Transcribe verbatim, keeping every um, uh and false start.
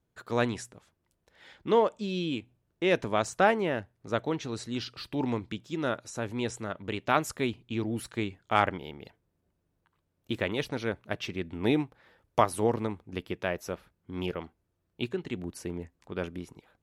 колонистов. Но и это восстание закончилось лишь штурмом Пекина совместно британской и русской армиями. И, конечно же, очередным позорным для китайцев миром и контрибуциями, куда ж без них.